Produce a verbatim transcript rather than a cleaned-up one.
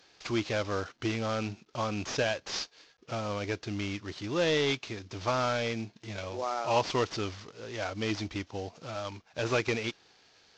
week ever, being on, on sets. Um, I get to meet Ricky Lake, Divine, you know, wow. all sorts of, uh, yeah, amazing people. Um, as like an eight